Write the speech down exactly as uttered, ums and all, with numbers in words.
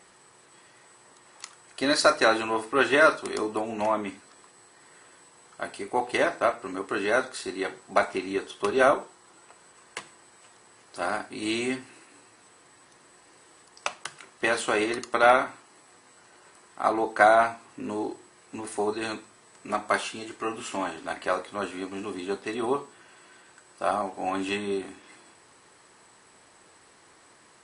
Aqui nessa tela de um novo projeto, eu dou um nome aqui qualquer, tá? Para o meu projeto, que seria bateria tutorial. Tá? E peço a ele para alocar no, no folder, na pastinha de produções, naquela que nós vimos no vídeo anterior, tá? Onde